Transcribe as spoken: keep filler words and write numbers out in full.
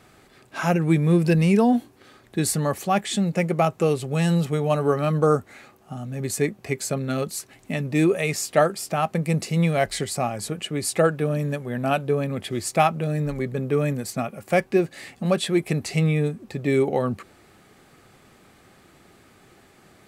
How did we move the needle? Do some reflection, think about those wins we want to remember, uh, maybe say, take some notes, and do a start, stop, and continue exercise. What should we start doing that we're not doing? What should we stop doing that we've been doing that's not effective? And what should we continue to do or improve?